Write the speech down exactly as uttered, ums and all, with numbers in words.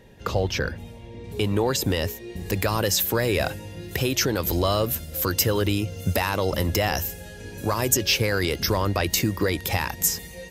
Culture. In Norse myth, the goddess Freya, patron of love, fertility, battle, and death, rides a chariot drawn by two great cats.